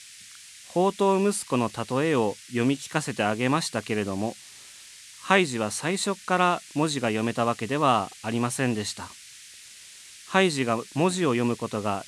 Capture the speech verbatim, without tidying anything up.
放蕩息子の例えを読み聞かせてあげましたけれども、ハイジは最初から文字が読めたわけではありませんでした。ハイジが文字を読むことが